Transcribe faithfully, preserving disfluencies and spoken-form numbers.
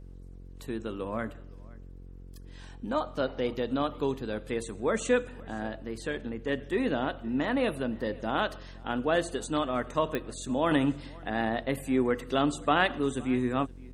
to the Lord. Not that they did not go to their place of worship. Uh, they certainly did do that. Many of them did that. And whilst it's not our topic this morning, uh, if you were to glance back, those of you who have